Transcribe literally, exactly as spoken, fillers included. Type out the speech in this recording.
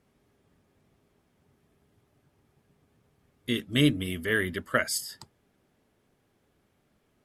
It made me very depressed.